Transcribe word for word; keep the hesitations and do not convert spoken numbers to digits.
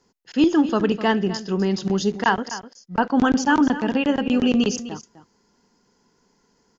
Fill d'un fabricant d'instruments musicals, va començar una carrera de violinista.